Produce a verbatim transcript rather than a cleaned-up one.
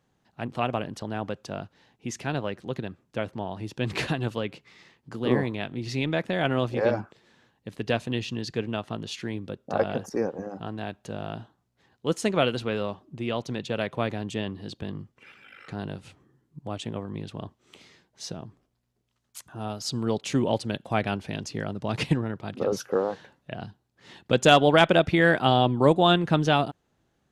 I hadn't thought about it until now, but uh, he's kind of like, look at him, Darth Maul. He's been kind of like glaring Ooh. at me. You see him back there? I don't know if you yeah. can, if the definition is good enough on the stream, but uh, I can see it, yeah. on that, uh, let's think about it this way, though. The ultimate Jedi, Qui-Gon Jinn, has been kind of watching over me as well. So uh, some real true ultimate Qui-Gon fans here on the Blockade Runner podcast. That's correct. Yeah. But uh, we'll wrap it up here. Um, Rogue One comes out